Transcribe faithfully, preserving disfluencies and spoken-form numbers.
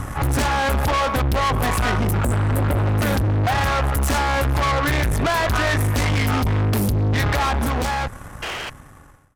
Time for the prophecy. Have time for His majesty. You got to have